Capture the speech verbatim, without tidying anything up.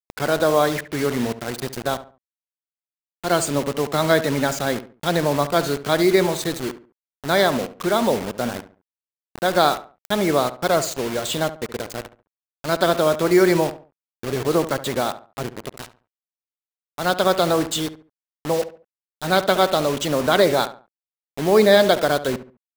体は衣服よりも大切だ。カラスのことを考えてみなさい。種もまかず、借り入れもせず、納屋も蔵も持たない。だが、神はカラスを養ってくださる。あなた方は鳥よりもどれほど価値があることか。あなた方のうちの、あなた方のうちの誰が思い悩んだからといって、